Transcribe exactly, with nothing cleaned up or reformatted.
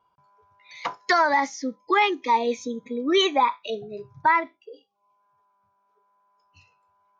Toda su cuenca es incluida en el parque.